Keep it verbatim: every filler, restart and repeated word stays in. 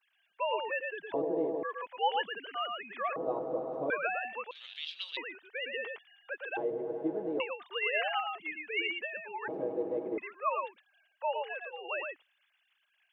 Positive. Last October. Provisionally. A who was given the turned the negative.